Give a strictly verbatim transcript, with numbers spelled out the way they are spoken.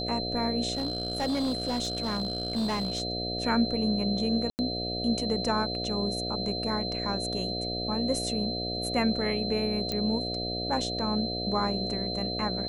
apparition suddenly flashed round and vanished, trampling and jingling into the dark jaws of the guardhouse gate, while the stream, its temporary barrier removed, rushed on wilder than ever.